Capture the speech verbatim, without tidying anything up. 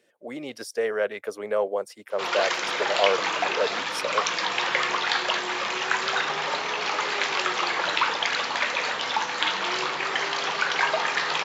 we need to stay ready because we know once he comes back, he's going to already be ready. So.